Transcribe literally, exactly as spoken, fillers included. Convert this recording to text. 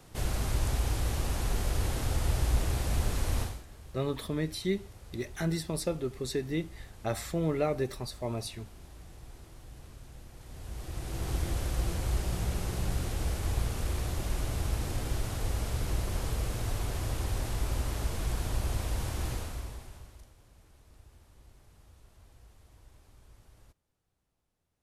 Dans notre métier, il est indispensable de posséder à fond l'art des transformations.